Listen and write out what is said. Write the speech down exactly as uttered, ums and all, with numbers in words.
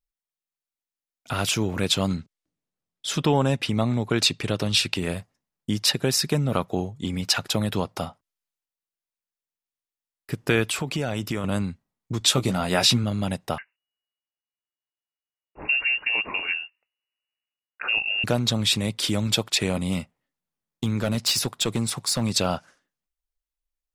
아주 오래전 수도원의 비망록을 집필하던 시기에 이 책을 쓰겠노라고 이미 작정해두었다. 그때 초기 아이디어는 무척이나 야심만만했다. 인간 정신의 기형적 재현이 인간의 지속적인 속성이자